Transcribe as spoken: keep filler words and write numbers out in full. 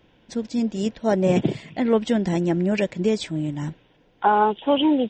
促进地拖呢，哎，罗不中他伢没有这肯定穷人啦。啊，促进的